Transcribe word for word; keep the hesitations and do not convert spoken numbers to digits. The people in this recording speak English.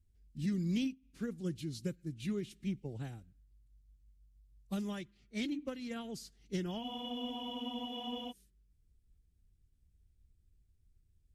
unique privileges that the Jewish people had. Unlike anybody else in all